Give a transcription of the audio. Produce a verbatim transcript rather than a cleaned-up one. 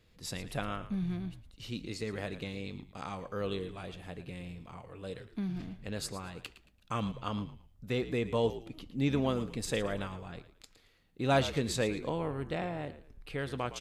at the same time. Mm-hmm. He Xavier had a game an hour earlier. Elijah had a game an hour later. Mm-hmm. And it's like I'm I'm they they both neither one of them can say right now like Elijah couldn't say, oh, our dad cares about